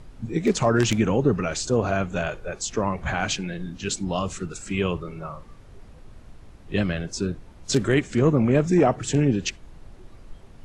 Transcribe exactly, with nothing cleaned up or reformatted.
it gets harder as you get older, but I still have that that strong passion and just love for the field. And um, yeah, man, it's a it's a great field, and we have the opportunity to. Ch-